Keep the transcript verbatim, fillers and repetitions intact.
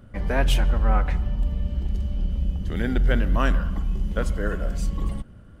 Get that chunk of rock. To an independent miner, that's paradise.